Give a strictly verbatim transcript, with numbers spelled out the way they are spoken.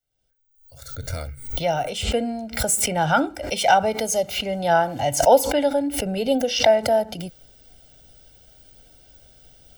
auch getan? Ja, ich bin Christina Hank. Ich arbeite seit vielen Jahren als Ausbilderin für Mediengestalter, Digital